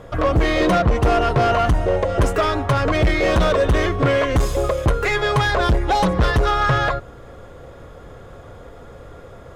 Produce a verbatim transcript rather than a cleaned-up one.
For me, not be gotta gotta. Stand by me, you know they leave me. Even when I close my